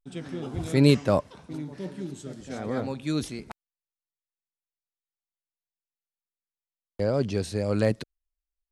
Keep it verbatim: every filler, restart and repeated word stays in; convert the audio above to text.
Non c'è più, quindi finito. Quindi un po' chiuso, diciamo. Siamo chiusi. Oggi ho letto